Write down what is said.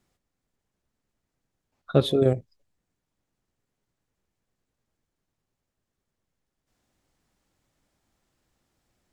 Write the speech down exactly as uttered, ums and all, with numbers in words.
Katılıyorum.